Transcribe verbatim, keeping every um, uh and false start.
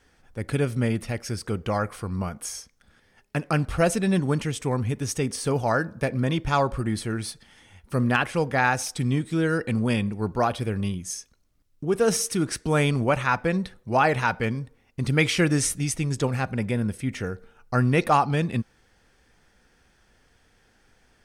that could have made Texas go dark for months. An unprecedented winter storm hit the state so hard that many power producers, from natural gas to nuclear and wind, were brought to their knees. With us to explain what happened, why it happened, and to make sure this these things don't happen again in the future are Nick Ottman and